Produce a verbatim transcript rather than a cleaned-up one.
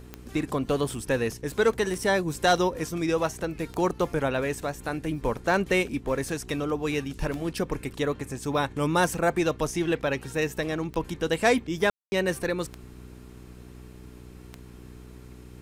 con todos ustedes. Espero que les haya gustado. Es un video bastante corto, pero a la vez bastante importante, y por eso es que no lo voy a editar mucho, porque quiero que se suba lo más rápido posible para que ustedes tengan un poquito de hype. Y ya mañana estaremos